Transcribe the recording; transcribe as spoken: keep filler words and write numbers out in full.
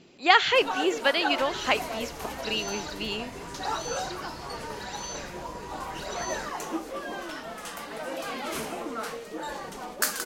Yeah, hype beast, but then you don't hype beast properly with me.